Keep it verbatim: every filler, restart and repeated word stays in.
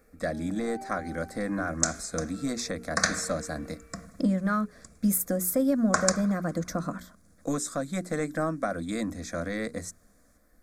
دلیل تغییرات نرم افزاری شرکت سازنده. ایرنا بیست و سوم مرداد نود و چهار. عذرخواهی تلگرام برای انتشار است...